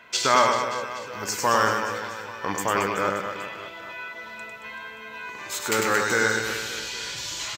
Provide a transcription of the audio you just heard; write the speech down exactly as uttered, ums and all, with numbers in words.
Style, that's fine. I'm fine with that. It's good right there.